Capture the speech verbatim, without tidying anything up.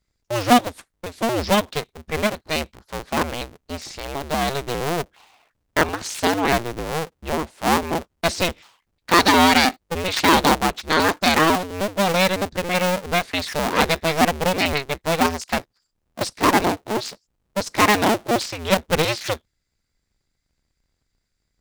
O jogo foi um jogo que o primeiro tempo foi o Flamengo em cima da L D U, amassando a L D U de uma forma assim, cada hora o Michel dá bote na lateral, no goleiro do primeiro defensor, aí depois era o Bruno Henrique, depois o Arrascaeta. Os caras não, cons- os cara não conseguiam, por isso